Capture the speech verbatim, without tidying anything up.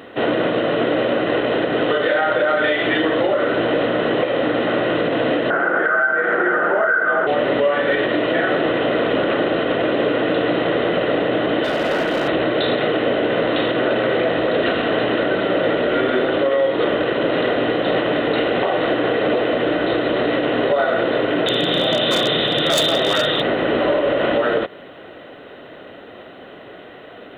But you have to have an H D recorder. You have to have an H D recorder. No point in buying an H D camera.